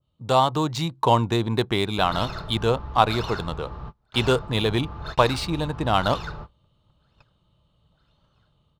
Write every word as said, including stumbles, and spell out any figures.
ദാദോജി കോണ്ട്ദേവിന്റെ പേരിലാണ് ഇത് അറിയപ്പെടുന്നത്, ഇത് നിലവിൽ പരിശീലനത്തിനാണ്